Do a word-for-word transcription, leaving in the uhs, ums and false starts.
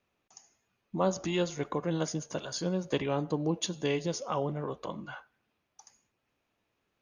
Más vías recorren las instalaciones derivando muchas de ellas a una rotonda.